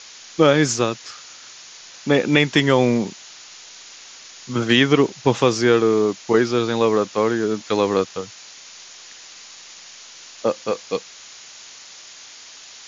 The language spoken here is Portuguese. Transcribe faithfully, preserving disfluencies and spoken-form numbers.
Não é, exato. Nem, nem tinham vidro para fazer uh, coisas em laboratório, entre laboratório. Ah, ah, ah.